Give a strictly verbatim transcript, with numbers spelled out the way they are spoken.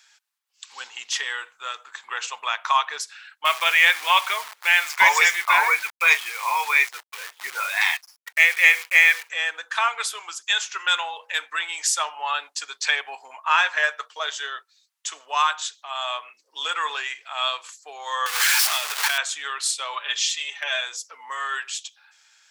when he chaired the, the Congressional Black Caucus. My buddy Ed, welcome. Man, it's great always, to have you back. Always a pleasure. Always a pleasure. You know that. And, and, and, and the Congressman was instrumental in bringing someone to the table whom I've had the pleasure to watch um, literally uh, for uh, the past year or so as she has emerged